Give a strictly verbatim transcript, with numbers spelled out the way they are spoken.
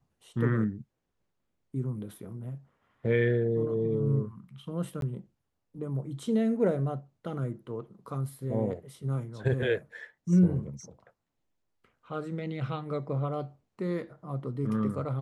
人がいうん。るんですよね。へその、うえ。ん、その人にでもいちねんぐらい待たないと完成うん。しないので、うそうなんでん、すね。初めに半額払って、あとできてかうん。ら